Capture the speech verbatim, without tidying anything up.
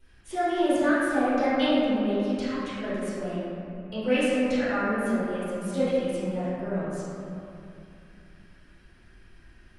Sylvia has not said or done anything to make you talk to her this way. And Grace linked her arm with Sylvia's and stood facing the other girls.